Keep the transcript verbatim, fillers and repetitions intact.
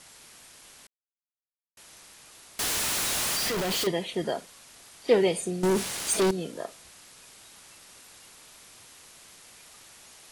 是的，是的，是的，是有点新新颖的。